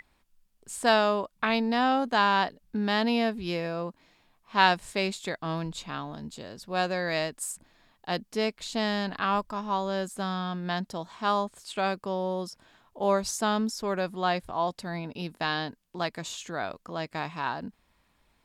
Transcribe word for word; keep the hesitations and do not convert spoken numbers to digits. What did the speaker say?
So I know that many of you have faced your own challenges, whether it's addiction, alcoholism, mental health struggles, or some sort of life-altering event like a stroke, like I had.